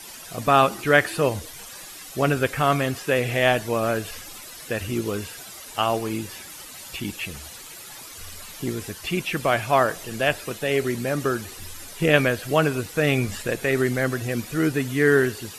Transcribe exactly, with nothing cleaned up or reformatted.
about Drexel, one of the comments they had was that he was always teaching. He was a teacher by heart, and that's what they remembered him as. One of the things that they remembered him through the years is